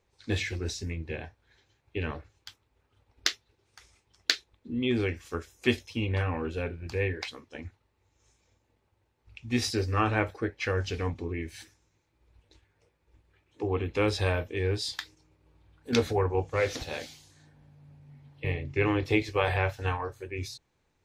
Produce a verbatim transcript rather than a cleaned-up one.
unless you're listening to, you know, music for fifteen hours out of the day or something. This does not have quick charge, I don't believe. But what it does have is an affordable price tag. And it only takes about half an hour for these